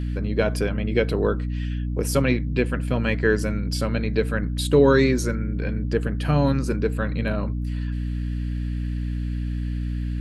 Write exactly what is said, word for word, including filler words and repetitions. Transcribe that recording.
And you got to, I mean, you got to work with so many different filmmakers and so many different stories and, and different tones and different, you know,